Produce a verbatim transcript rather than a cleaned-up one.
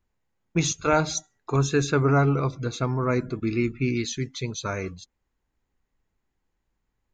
Mistrust causes several of the samurai to believe he is switching sides.